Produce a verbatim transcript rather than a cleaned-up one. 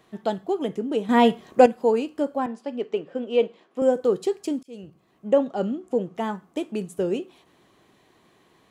Toàn quốc lần thứ mười hai, Đoàn khối Cơ quan Doanh nghiệp tỉnh Hưng Yên vừa tổ chức chương trình Đông ấm vùng cao Tết biên giới